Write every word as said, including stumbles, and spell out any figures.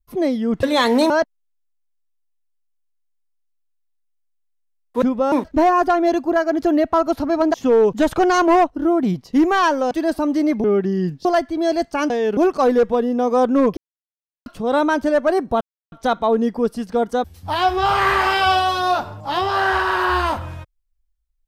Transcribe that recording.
ในยูทูบอย่างนี้भाइ आज हामीहरु कुरा गर्नेछौं नेपालको सबैभन्दा शो जसको नाम हो रोडिज हिमाल चिने सम्झिने रोडिज सोलाई तिमीहरुले चान्स भुल कहिले पनि नगर्नु छोरा मान्छेले पनि बच्चा पाउने कोसिस गर्छ आमा आमा